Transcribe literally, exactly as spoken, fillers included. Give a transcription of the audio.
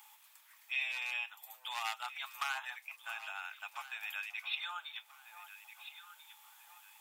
eh, junto a Damián Mahler, que es la, la, la parte de la dirección y